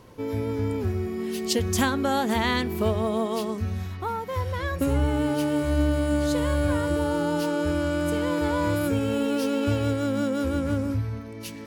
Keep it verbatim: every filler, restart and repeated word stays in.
should tumble and fall. All the mountains should crumble to the sea.